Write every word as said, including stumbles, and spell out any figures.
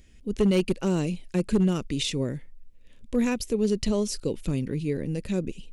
With the naked eye, I could not be sure. Perhaps there was a telescope finder here in the cubby.